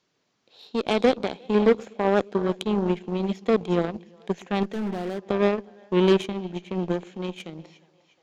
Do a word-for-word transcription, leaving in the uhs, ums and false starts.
He added that he looks forward to working with Minister Dione to strengthen bilateral relations between both nations.